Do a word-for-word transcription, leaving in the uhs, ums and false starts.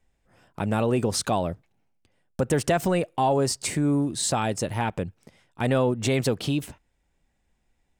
I'm not a legal scholar. But there's definitely always two sides that happen. I know James O'Keefe